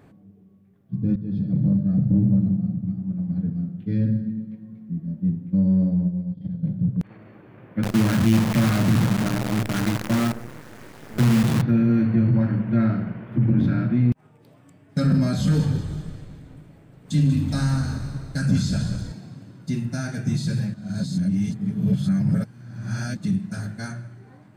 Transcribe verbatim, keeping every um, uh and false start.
Sedaya Bapak Prabu menemani makin jika pintu ketua Dika beserta wanita dan sedaya warga Subursari termasuk cinta Kadisa cinta Kadisa yang asli cinta ka